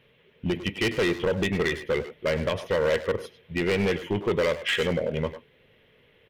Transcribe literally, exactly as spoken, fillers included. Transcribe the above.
L'etichetta di Throbbing Gristle, la Industrial Records, divenne il fulcro della scena omonima.